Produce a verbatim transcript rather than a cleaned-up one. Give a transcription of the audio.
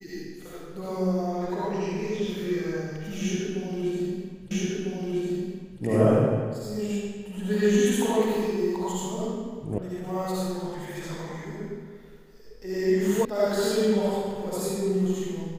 Et euh, dans quand j'étais, j'ai fait euh, tout jeu de Mondesi. Jeu de Mondesi. Ouais. Tu devais juste connecter les consonnes, ouais. Les points, c'est comment tu fais ça comme tu veux. Et une fois que tu as accès, tu vas passer au niveau suivant.